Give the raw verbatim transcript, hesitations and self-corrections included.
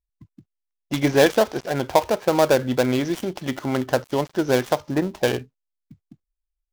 Die Gesellschaft ist eine Tochterfirma der libanesischen Telekommunikationsgesellschaft Lintel.